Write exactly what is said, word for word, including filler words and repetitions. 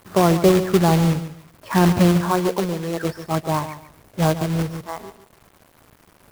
بازه طولانی، کمپین‌های عمومی رسواگر پیاده می‌زنید.